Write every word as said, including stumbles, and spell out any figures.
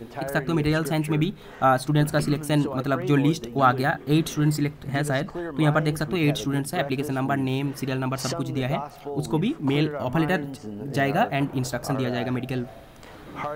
एक तो material science में भी स्टूडेंट्स का सिलेक्शन मतलब जो लिस्ट वो आ गया, एट स्टूडेंट सिलेक्ट है शायद, तो यहाँ पर देख सकते हो एट स्टूडेंट्स है, application number, name, serial number सब कुछ दिया है। उसको भी मेल ऑफर लेटर जाएगा एंड इंस्ट्रक्शन दिया जाएगा मेडिकल